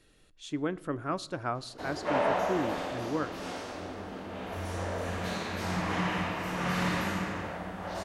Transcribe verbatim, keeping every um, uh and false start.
She went from house to house asking for food and work.